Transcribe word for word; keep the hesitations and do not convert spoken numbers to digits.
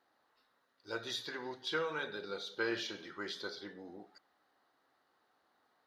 La distribuzione della specie di questa tribù